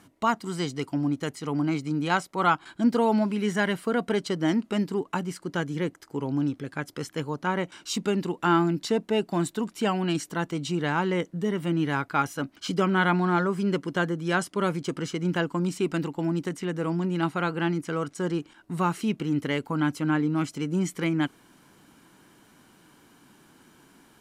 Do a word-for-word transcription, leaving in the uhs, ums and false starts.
patruzeci de comunități românești din diaspora într-o mobilizare fără precedent pentru a discuta direct cu românii plecați peste hotare și pentru a începe construcția unei strategii reale de revenire acasă. Și doamna Ramona Lovin, deputat de diaspora, vicepreședinte al Comisiei pentru Comunitățile de Români din afara granițelor țării, va fi printre conaționalii noștri din străinătate.